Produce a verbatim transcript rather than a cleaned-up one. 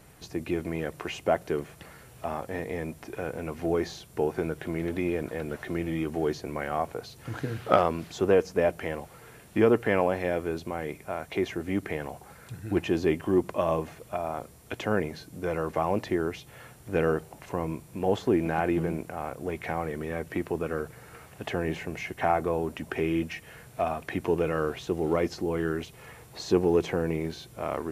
to give me a perspective uh, and, uh, and a voice both in the community and, and the community a voice in my office. Okay. Um, so that's that panel. The other panel I have is my uh, case review panel, mm-hmm. which is a group of uh, attorneys that are volunteers that are from mostly not even uh, Lake County. I mean, I have people that are attorneys from Chicago, DuPage, uh, people that are civil rights lawyers, civil attorneys, uh,